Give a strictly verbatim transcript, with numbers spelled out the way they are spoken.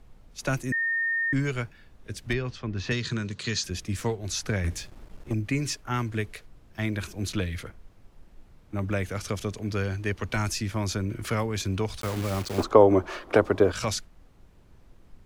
staat in uren het beeld van de zegenende Christus die voor ons strijdt. In diens aanblik eindigt ons leven. Nou blijkt achteraf dat om de deportatie van zijn vrouw en zijn dochter om eraan te ontkomen, klepperde gas